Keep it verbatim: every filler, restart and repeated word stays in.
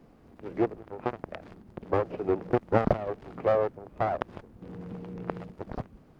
was given to Muhammad, mentioned in one thousand clerical fights.